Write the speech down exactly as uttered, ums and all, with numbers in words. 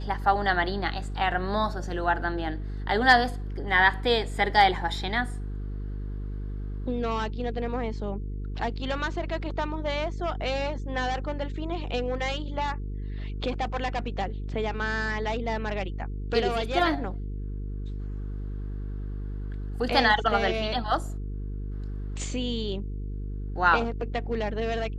la fauna marina. Es hermoso ese lugar también. ¿Alguna vez nadaste cerca de las ballenas? No, aquí no tenemos eso. Aquí lo más cerca que estamos de eso es nadar con delfines en una isla que está por la capital. Se llama la isla de Margarita. Pero ballenas no. ¿Fuiste este... a nadar con los delfines vos? Sí. Wow. Es espectacular, de verdad.